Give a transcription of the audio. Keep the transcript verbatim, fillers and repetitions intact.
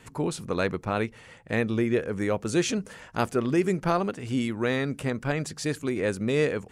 of course, of the Labour Party and leader of the opposition. After leaving Parliament, he ran campaign successfully as Mayor of